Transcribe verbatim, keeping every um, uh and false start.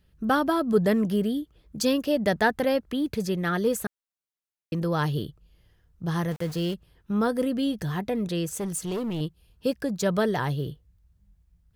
बाबा बुदन गिरि, जंहिं खे दत्तात्रेय पीठ जे नाले सां वेंदो आहे, भारत जे मग़रिबी घाटनि जे सिलसिले में हिकु जबलु आहे।